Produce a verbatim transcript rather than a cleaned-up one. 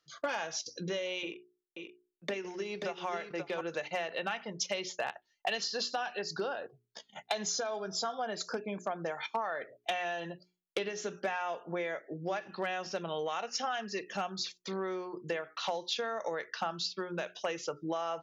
pressed, they they leave the heart, they go to the head, and I can taste that. And it's just not as good. And so when someone is cooking from their heart, and it is about where what grounds them, and a lot of times it comes through their culture, or it comes through that place of love